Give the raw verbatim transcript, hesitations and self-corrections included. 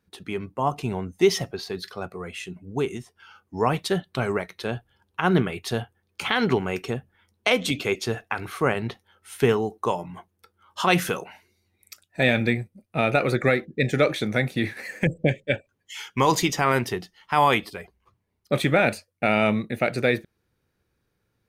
to be embarking on this episode's collaboration with writer, director, animator, candle maker, educator, and friend Phil Gomm. Hi, Phil. Hey, Andy. Uh, that was a great introduction. Thank you. Multi-talented. How are you today? Not too bad. Um, in fact, today's